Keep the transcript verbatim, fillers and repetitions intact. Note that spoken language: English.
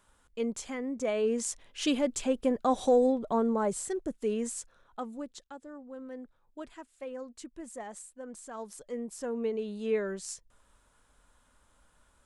In ten days, she had taken a hold on my sympathies, of which other women would have failed to possess themselves in so many years.